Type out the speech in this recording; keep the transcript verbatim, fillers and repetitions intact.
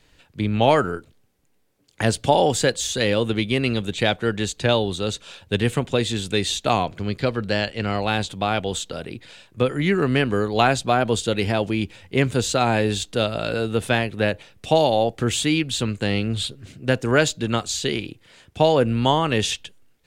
be martyred. As Paul sets sail, the beginning of the chapter just tells us the different places they stopped, and we covered that in our last Bible study. But you remember, last Bible study, how we emphasized uh, the fact that Paul perceived some things that the rest did not see. Paul admonished